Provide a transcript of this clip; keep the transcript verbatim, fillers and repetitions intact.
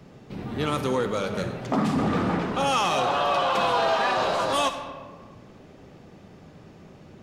You don't have to worry about it then. Oh!